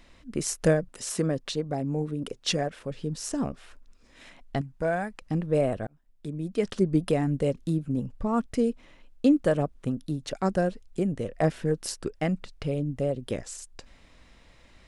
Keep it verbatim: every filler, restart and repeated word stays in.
disturbed the symmetry by moving a chair for himself, and Berg and Vera immediately began their evening party, interrupting each other in their efforts to entertain their guest.